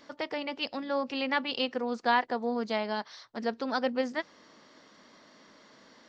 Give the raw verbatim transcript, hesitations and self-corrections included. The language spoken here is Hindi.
होता है कहीं न कहीं उन लोगों के लिए ना भी एक रोज़गार का वो हो जाएगा। मतलब तुम अगर बिज़नेस